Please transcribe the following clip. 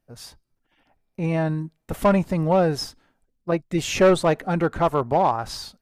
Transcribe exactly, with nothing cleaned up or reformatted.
this. And the funny thing was, like these shows like Undercover Boss